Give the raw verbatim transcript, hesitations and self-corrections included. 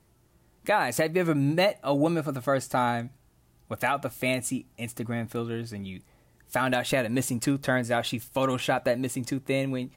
Guys, have you ever met a woman for the first time without the fancy Instagram filters and you found out she had a missing tooth? Turns out she photoshopped that missing tooth in when